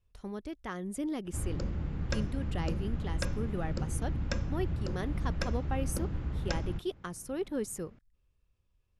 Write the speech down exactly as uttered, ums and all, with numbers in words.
প্ৰথমতে টান যেন লাগিছিল, কিন্তু ড্ৰাইভিং ক্লাছবোৰ লোৱাৰ পাছত মই কিমান খাপ খাব পাৰিছো সেয়া দেখি আচৰিত হৈছোঁ।